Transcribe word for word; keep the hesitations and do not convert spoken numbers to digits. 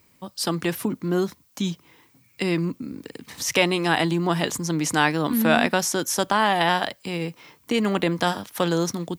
som bliver fulgt med de øh, scanninger af livmoderhalsen, som vi snakkede om mm. før. Ikke? Også, så, så der er, øh, det er nogle af dem, der får lavet sådan nogle